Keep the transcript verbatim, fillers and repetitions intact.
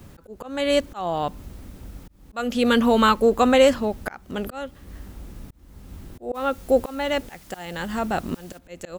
กูก็ไม่ได้ตอบบางทีมันโทรมากูก็ไม่ได้โทรกลับมันก็กูว่ากูก็ไม่ได้แปลกใจนะถ้าแบบมันจะไปเจอ